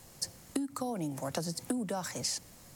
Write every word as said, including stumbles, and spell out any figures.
u koning wordt, dat het uw dag is.